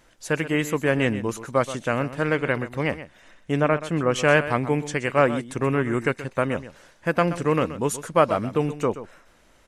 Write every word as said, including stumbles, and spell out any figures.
세르게이 소비안인 모스크바 시장은 텔레그램을 통해 이날 아침 러시아의 방공체계가 이 드론을 요격했다며 해당 드론은 모스크바 남동쪽